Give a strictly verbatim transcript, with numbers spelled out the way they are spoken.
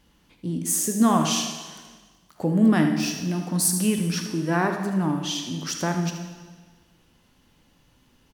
E se nós, como humanos, não conseguirmos cuidar de nós e gostarmos